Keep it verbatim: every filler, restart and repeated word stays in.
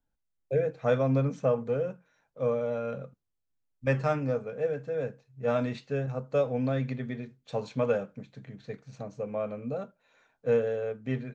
Evet, hayvanların saldığı e, metan gazı. Evet, evet. Yani işte hatta onunla ilgili bir çalışma da yapmıştık yüksek lisans zamanında. E, bir